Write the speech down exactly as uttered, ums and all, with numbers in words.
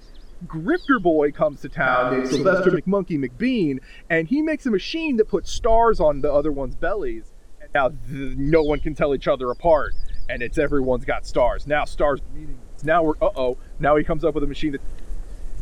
Grifter Boy comes to town named Sylvester McMonkey McBean, and he makes a machine that puts stars on the other one's bellies. And now th- no one can tell each other apart, and it's everyone's got stars. Now stars meaningless. Now we're, uh-oh, now he comes up with a machine that